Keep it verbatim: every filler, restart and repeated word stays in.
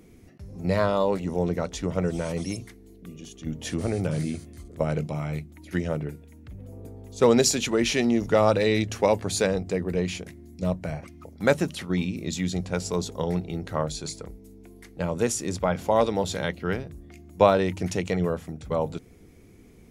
Now you've only got two hundred ninety. You just do two hundred ninety divided by three hundred. So in this situation, you've got a twelve percent degradation. Not bad. Method three is using Tesla's own in-car system. Now this is by far the most accurate, but it can take anywhere from twelve to